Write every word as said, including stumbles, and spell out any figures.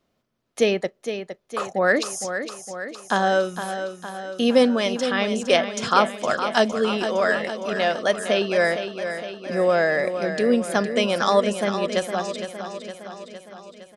stay the day the course, course, course of, of, of even when even times when get tough get or tough ugly or, or you know, let's say you're you're you're you're doing something and all of a sudden you just lost